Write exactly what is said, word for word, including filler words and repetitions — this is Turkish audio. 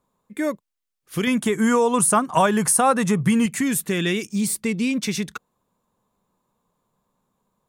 Yok. Frink'e üye olursan aylık sadece bin iki yüz T L'ye istediğin çeşit